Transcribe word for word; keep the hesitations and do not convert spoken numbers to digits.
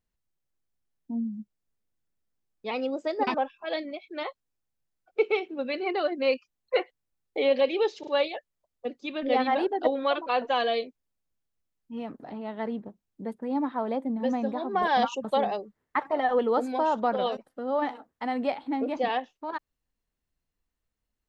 مم. يعني وصلنا يعني لمرحلة ان احنا ما بين هنا وهناك. هي غريبة شوية، تركيبة هي غريبة، غريبة بس أول هي مرة تعدي محاولات. عليا. هي هي غريبة بس هي محاولات ان هم بس ينجحوا هما بصناعة شطار مصرية. قوي. حتى لو هما الوصفة بره، شطار. فهو انا نجح احنا انت نجحنا. عارفة، هو